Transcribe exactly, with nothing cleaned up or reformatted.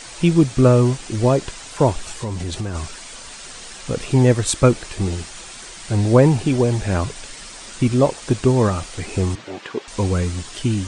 He would blow white froth from his mouth, but he never spoke to me, and when he went out, he locked the door after him and took away the key.